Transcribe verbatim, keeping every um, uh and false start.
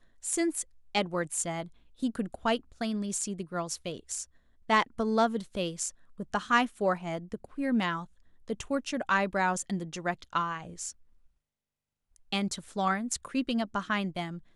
since, Edward said, he could quite plainly see the girl's face, that beloved face with the high forehead, the queer mouth, the tortured eyebrows, and the direct eyes. And to Florence, creeping up behind them,